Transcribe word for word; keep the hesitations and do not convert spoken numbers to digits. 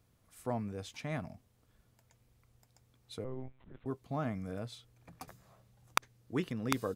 from this channel. So if we're playing this, we can leave our